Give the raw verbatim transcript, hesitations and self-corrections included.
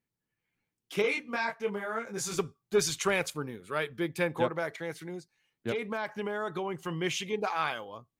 Cade McNamara, and this is a this is transfer news, right? Big Ten quarterback yep. transfer news. Yep. Cade McNamara going from Michigan to Iowa.